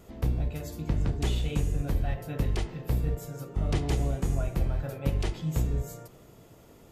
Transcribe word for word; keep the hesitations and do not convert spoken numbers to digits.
I guess because of the shape and the fact that it, it fits as a puzzle, and like, am I gonna make the pieces